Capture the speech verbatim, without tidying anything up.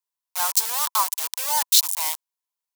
Well, tonight I'll take you out, she said.